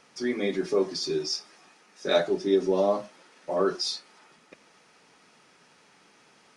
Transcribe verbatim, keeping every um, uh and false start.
three major focuses: Faculty of Law, Arts,